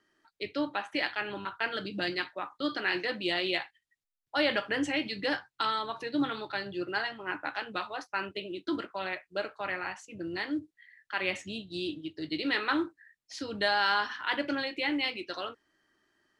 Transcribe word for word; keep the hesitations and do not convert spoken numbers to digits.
itu pasti akan memakan lebih banyak waktu, tenaga, biaya. Oh ya dok, dan saya juga uh, waktu itu menemukan jurnal yang mengatakan bahwa stunting itu berkole- berkorelasi dengan karies gigi gitu. Jadi memang sudah ada penelitiannya gitu. Kalau